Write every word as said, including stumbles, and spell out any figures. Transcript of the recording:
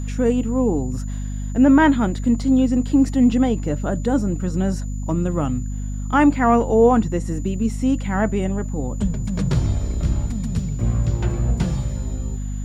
trade rules. And the manhunt continues in Kingston, Jamaica for a dozen prisoners on the run. I'm Carol Orr and this is B B C Caribbean Report.